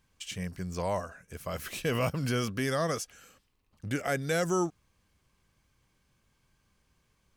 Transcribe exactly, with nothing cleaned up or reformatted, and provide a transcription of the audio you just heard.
champions are. If I if I'm just being honest, dude, I never